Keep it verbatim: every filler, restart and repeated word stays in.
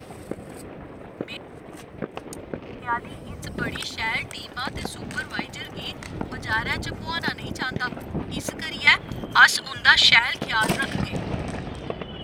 यानी इस बड़ी शैल टीमा ते सुपरवाइजर गी बाजारै च पुआना नहीं चाहता, इस करियै अस उंदा शैल ख्याल रखगे।